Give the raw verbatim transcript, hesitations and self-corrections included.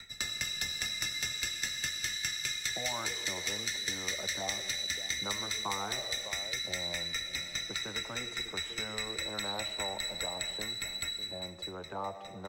four children to adopt number five, and specifically to pursue international adoption and to adopt